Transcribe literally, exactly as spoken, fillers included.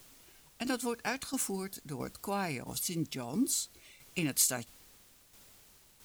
En dat wordt uitgevoerd door het Choir of Saint John's in het stadje